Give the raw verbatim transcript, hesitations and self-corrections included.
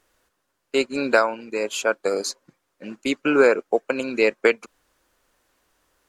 taking down their shutters, and people were opening their bedrooms.